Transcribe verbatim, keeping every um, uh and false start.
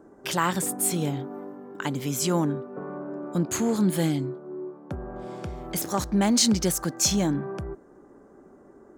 klares Ziel, eine Vision und puren Willen. Es braucht Menschen, die diskutieren,